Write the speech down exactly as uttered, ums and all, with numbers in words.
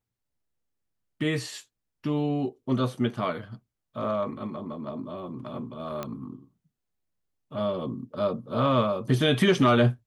Bist du, und das Metall. Ähm, ähm, ähm, ähm, ähm, ähm, ähm, ähm, ähm, äh, äh, bist du eine Türschnalle?